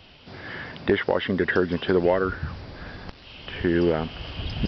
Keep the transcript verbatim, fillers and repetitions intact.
dishwashing detergent to the water to uh,